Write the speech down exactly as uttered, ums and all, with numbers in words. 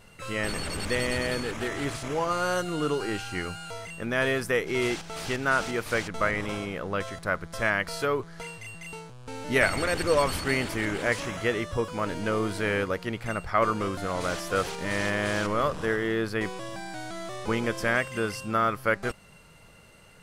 Again, then there is one little issue, and that is that it cannot be affected by any electric type attacks. So yeah, I'm gonna have to go off screen to actually get a Pokemon that knows uh, like any kind of powder moves and all that stuff. And well, there is a wing attack, does not affect it.